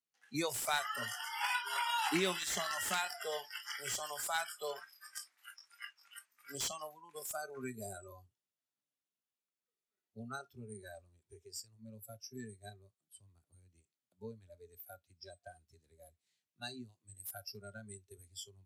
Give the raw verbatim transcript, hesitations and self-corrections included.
Io ho fatto, io mi sono fatto, mi sono fatto, mi sono voluto fare un regalo, un altro regalo, perché se non me lo faccio io il regalo, insomma, voglio dire, voi me l'avete fatti già tanti dei regali, ma io me ne faccio raramente perché sono